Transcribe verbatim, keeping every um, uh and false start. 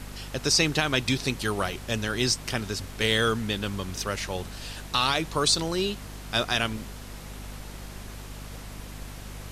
At the same time, I do think you're right, and there is kind of this bare minimum threshold. I personally, and I'm